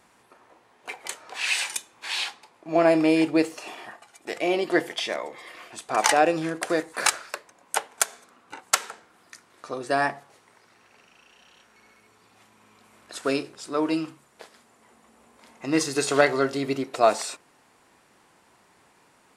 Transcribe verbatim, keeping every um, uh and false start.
one I made with the Andy Griffith Show. Just pop that in here quick. Close that. Let's wait, it's loading. And this is just a regular D V D Plus.